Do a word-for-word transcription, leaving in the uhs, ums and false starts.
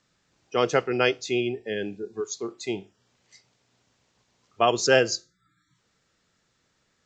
John chapter nineteen and verse thirteen. The Bible says,